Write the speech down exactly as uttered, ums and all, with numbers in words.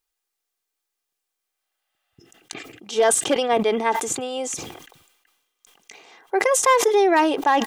Just kidding, I didn't have to sneeze. We're gonna start today right by